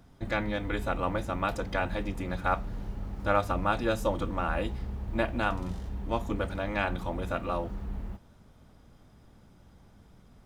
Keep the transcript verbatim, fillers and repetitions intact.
การเงินบริษัทเราไม่สามารถจัดการให้จริงๆนะครับแต่เราสามารถที่จะส่งจดหมายแนะนำว่าคุณเป็นพนักงานของบริษัทเรา